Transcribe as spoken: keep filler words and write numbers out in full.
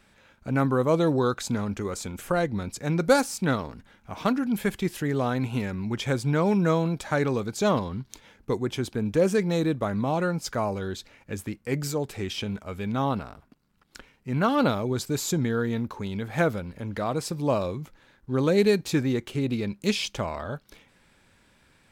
a number of other works known to us in fragments, and the best known, a one hundred fifty-three line hymn which has no known title of its own, but which has been designated by modern scholars as the Exaltation of Inanna. Inanna was the Sumerian queen of heaven and goddess of love, related to the Akkadian Ishtar,